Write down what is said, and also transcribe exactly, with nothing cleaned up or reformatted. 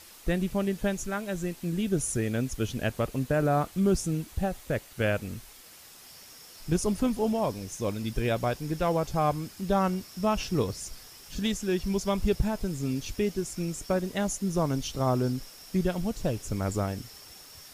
Denn die von den Fans lang ersehnten Liebesszenen zwischen Edward und Bella müssen perfekt werden. Bis um fünf Uhr morgens sollen die Dreharbeiten gedauert haben, dann war Schluss. Schließlich muss Vampir Pattinson spätestens bei den ersten Sonnenstrahlen wieder im Hotelzimmer sein.